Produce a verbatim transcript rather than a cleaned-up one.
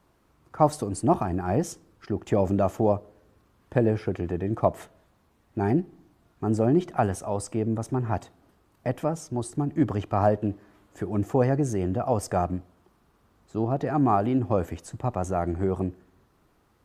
»Kaufst du uns noch ein Eis?« schlug Thjörven da vor. Pelle schüttelte den Kopf. »Nein, man soll nicht alles ausgeben, was man hat. Etwas muss man übrig behalten für unvorhergesehene Ausgaben.« So hatte er Marlin häufig zu Papa sagen hören.